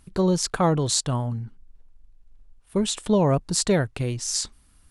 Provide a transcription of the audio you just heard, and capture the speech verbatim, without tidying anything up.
Nicholas Cardlestone. First floor up the staircase.